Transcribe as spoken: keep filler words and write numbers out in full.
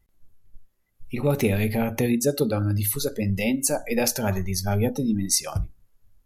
Il quartiere è caratterizzato da una diffusa pendenza e da strade di svariate dimensioni.